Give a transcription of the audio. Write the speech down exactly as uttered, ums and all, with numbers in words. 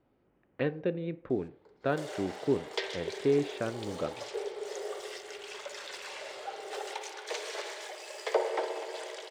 Anthony Poon, Tan Soo Khoon, and K Shanmugam.